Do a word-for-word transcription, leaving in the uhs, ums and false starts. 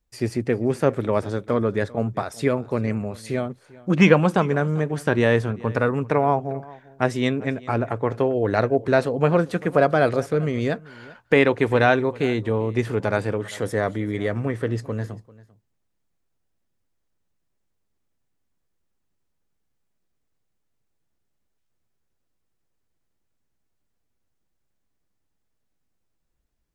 Si, si te gusta, pues lo vas a hacer todos los días con pasión, con emoción. Uy, digamos, también a mí me gustaría eso, encontrar un trabajo así en, en- a, a corto o largo plazo, o mejor dicho, que fuera para el resto de mi vida, pero que fuera algo que yo disfrutara hacer. Ush, o sea, viviría muy feliz con eso.